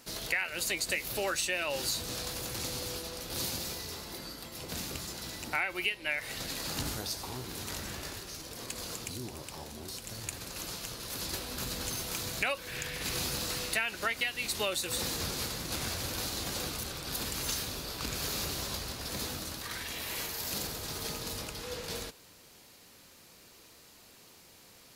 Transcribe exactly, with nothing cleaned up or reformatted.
God, those things take four shells. Alright, we're getting there. Press on. You are almost there. Nope. Time to break out the explosives.